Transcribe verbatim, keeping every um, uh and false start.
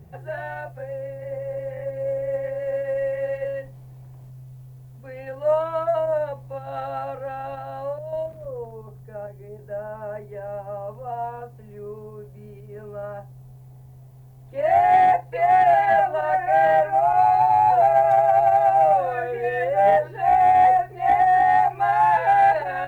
забыть. Было пора, о, когда я вас любила. Кипела кровь,